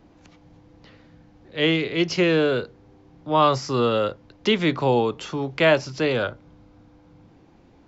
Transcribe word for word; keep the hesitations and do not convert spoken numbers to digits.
It was difficult to get there.